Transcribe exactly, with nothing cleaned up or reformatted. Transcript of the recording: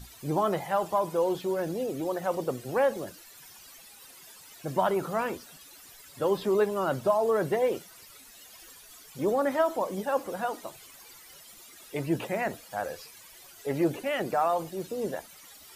You want to help out those who are in need. You want to help out the brethren, the body of Christ, those who are living on a dollar a day. You want to help you help help them. If you can, that is. If you can, God obviously sees that.